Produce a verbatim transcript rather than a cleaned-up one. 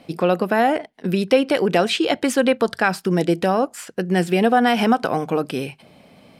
Kolegové, vítejte u další epizody podcastu Meditalks, dnes věnované hematoonkologii.